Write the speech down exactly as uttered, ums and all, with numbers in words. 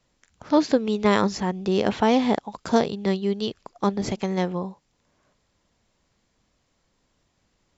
close to midnight on Sunday a fire had occurred in a unit on the second level